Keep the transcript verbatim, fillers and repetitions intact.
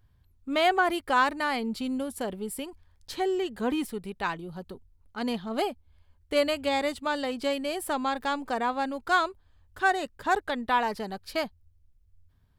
મેં મારી કારના એન્જિનનું સર્વિસિંગ છેલ્લી ઘડી સુધી ટાળ્યું હતું અને હવે તેને ગેરેજમાં લઈ જઈને સમારકામ કરાવવાનું કામ ખરેખર કંટાળાજનક છે.